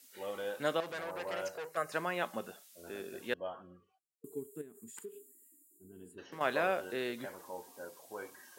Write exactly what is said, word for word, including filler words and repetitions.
Nadal ben oradaki henüz kortta antrenman yapmadı. Ee, ya kortta yapmıştır. Hala e,